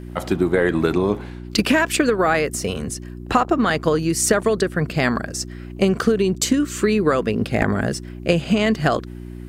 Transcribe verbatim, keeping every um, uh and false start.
have to do very little. To capture the riot scenes, Papa Michael used several different cameras, including two free-roaming cameras, a handheld